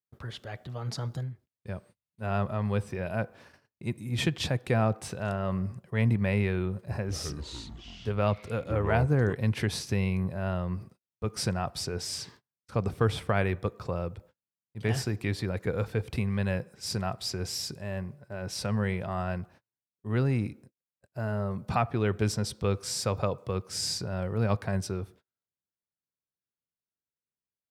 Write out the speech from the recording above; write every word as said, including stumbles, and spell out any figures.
perspective on something. Yep. Uh, I'm with you. I, you should check out, um, Randy Mayo has developed a, a rather interesting um, book synopsis. It's called the First Friday Book Club. He basically yeah. gives you like a fifteen minute synopsis and a summary on really um, popular business books, self-help books, uh, really all kinds of